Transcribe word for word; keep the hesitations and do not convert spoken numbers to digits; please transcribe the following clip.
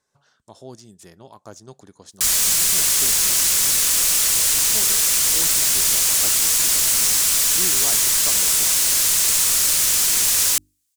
まあ、法人税の赤字の繰り越しの話には触れない。一方で、法人税の赤字の繰り越しには理由がいくつか持っています。